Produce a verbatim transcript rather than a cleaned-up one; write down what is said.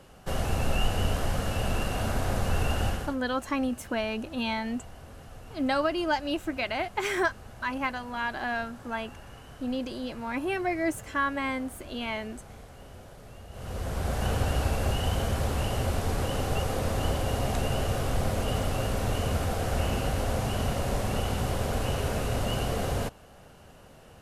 A little tiny twig, and nobody let me forget it. I had a lot of like, you need to eat more hamburgers comments, and